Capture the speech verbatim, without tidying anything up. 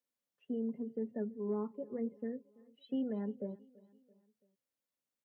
Team consists of Rocket Racer, She-Man Thing.